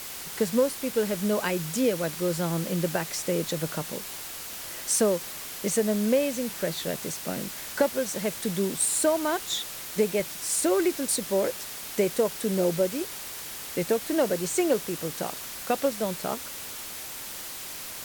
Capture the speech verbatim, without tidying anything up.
because most people have no idea what goes on in the backstage of a couple. So it's an amazing pressure at this point. Couples have to do so much, they get so little support, they talk to nobody. They talk to nobody. Single people talk. Couples don't talk.